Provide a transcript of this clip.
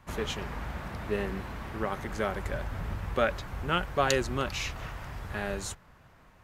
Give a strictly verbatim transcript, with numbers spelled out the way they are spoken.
efficient than Rock Exotica, but not by as much as